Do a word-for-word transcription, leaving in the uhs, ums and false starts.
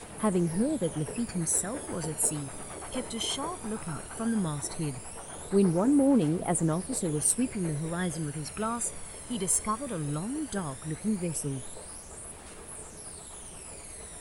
having heard that Lafitte himself was at sea, kept a sharp lookout from the masthead, when one morning, as an officer was sweeping the horizon with his glass, he discovered a long, dark-looking vessel.